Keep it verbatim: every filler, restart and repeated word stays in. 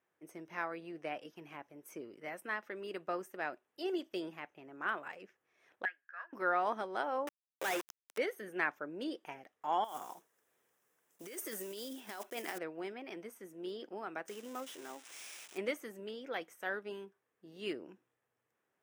and to empower you that it can happen too. That's not for me to boast about anything happening in my life. Like, go girl, hello. Like, this is not for me at all. This is me helping other women, and this is me, oh, I'm about to get emotional. And this is me, like, serving you.